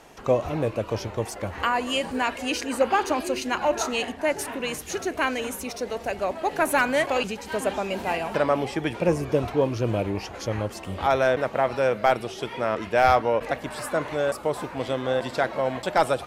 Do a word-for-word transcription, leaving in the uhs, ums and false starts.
Aneta Koszykowska. A jednak jeśli zobaczą coś naocznie i tekst, który jest przeczytany, jest jeszcze do tego pokazany, to i dzieci to zapamiętają. Drama musi być. Prezydent Łomży Mariusz Chrzanowski. Ale naprawdę bardzo szczytna idea, bo w taki przystępny sposób możemy dzieciakom przekazać